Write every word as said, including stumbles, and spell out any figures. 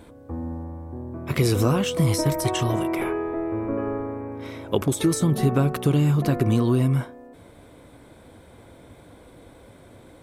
Aké zvláštne je srdce človeka. Opustil som teba, ktorého tak milujem,